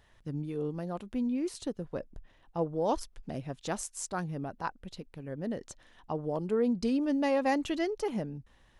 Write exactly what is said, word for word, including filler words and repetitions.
The mule may not have been used to the whip. A wasp may have just stung him at that particular minute. A wandering demon may have entered into him.